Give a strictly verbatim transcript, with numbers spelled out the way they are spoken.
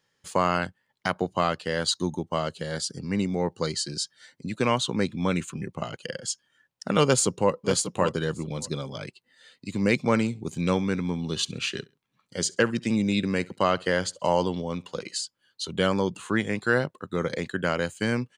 Spotify, Apple Podcasts, Google Podcasts, and many more places. And you can also make money from your podcast. I know that's the part that's the part that everyone's going to like. You can make money with no minimum listenership. It's everything you need to make a podcast all in one place. So download the free Anchor app or go to anchor dot f m